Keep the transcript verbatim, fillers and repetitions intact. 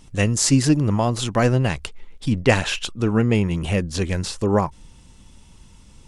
Then, seizing the monster by the neck, he dashed the remaining heads against the rock.